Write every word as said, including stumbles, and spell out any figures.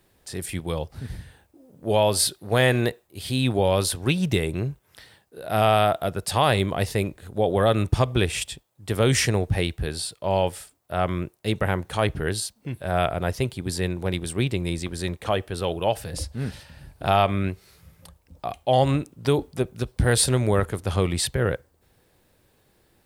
if you will, was when he was reading, uh, at the time, I think, what were unpublished devotional papers of um, Abraham Kuyper's, mm. uh, and I think he was in, when he was reading these, he was in Kuyper's old office, mm. um, uh, on the, the, the person and work of the Holy Spirit.